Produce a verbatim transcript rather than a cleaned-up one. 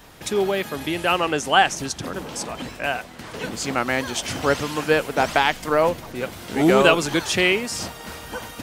Two away from being down on his last, his tournament stock like that. You see my man just trip him a bit with that back throw. Yep. Ooh, go. That was a good chase.